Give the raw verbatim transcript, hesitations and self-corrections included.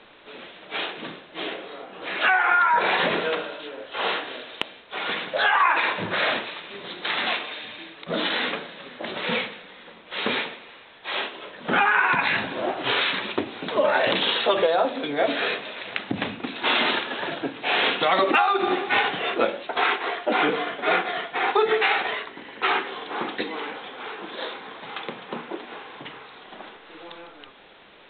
Okay, I'll do that. Dog out! Look. That's good.